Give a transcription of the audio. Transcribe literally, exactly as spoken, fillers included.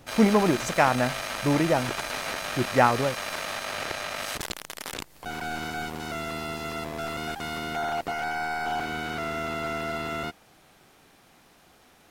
พรุ่งนี้มันมาหยุดเทศกาลนะรู้หรือยังหยุดยาวด้วย